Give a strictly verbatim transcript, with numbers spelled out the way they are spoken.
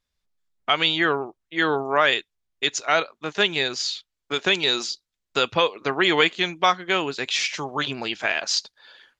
I mean, you're you're right. It's I, the thing is the thing is the po the reawakened Bakugo was extremely fast.